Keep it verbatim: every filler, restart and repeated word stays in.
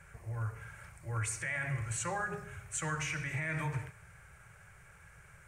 or, or stand with a sword. Swords should be handled